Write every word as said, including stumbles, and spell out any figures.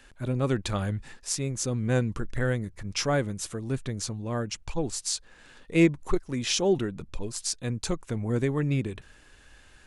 At another time, seeing some men preparing a contrivance for lifting some large posts, Abe quickly shouldered the posts and took them where they were needed.